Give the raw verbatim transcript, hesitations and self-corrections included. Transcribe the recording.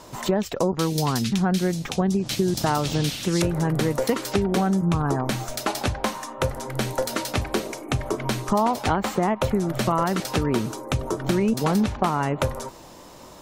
just over one hundred twenty-two thousand three hundred sixty-one miles. Call us at two five three, three one five,